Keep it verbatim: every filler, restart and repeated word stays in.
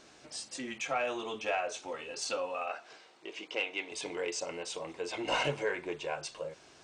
to try a little jazz for you. So uh, if you can't give me some grace on this one, because I'm not a very good jazz player.